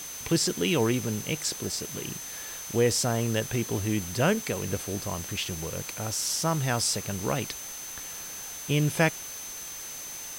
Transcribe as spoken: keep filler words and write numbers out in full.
implicitly or even explicitly, we're saying that people who don't go into full-time Christian work are somehow second-rate. In fact,